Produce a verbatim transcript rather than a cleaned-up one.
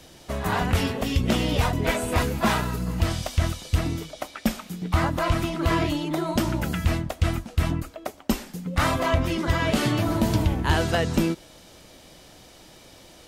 Hari ini ada sampah, abang di mainu, abang di mainu, abang di